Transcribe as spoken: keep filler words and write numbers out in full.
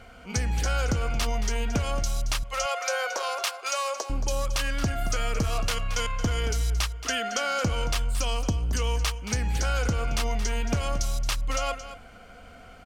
نمكرم ومنا problema Lambo اللي فرق Primero sagro نمكرم ومنا